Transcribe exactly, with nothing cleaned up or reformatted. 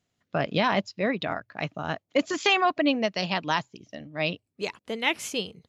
But yeah, it's very dark, I thought. It's the same opening that they had last season, right? Yeah. The next scene